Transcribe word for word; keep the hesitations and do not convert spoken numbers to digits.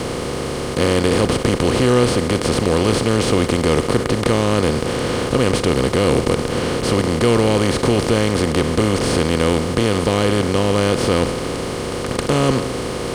and it helps people hear us and gets us more listeners so we can go to CryptonCon, and I mean, I'm still going to go, but so we can go to all these cool things and get booths and, you know, be invited and all that. So um,